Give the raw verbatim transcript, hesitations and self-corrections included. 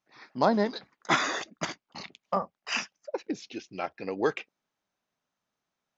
My name is... Oh, it's just not going to work.